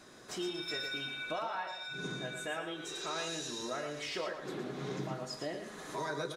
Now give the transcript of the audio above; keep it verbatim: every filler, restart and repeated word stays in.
fifteen fifty, but that sound means time is running short. Final spin. All right, let's